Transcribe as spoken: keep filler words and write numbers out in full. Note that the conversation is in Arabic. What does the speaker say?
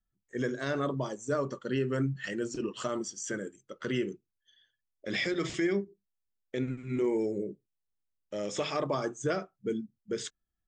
الى الان اربع اجزاء، وتقريبا حينزلوا الخامس السنه دي تقريبا. الحلو فيه انه آه، صح اربع اجزاء بل بس